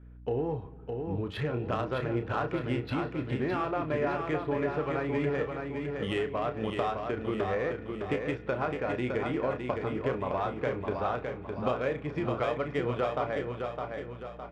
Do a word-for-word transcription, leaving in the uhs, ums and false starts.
اوہ مجھے اندازہ نہیں تھا کہ یہ چیز کتنے اعلیٰ معیار کے سونے سے بنائی گئی ہے۔ یہ بات متاثر کن ہے کہ کس طرح کاریگری اور پسند کے مواد کا امتزاج بغیر کسی رکاوٹ کے ہو جاتا ہے۔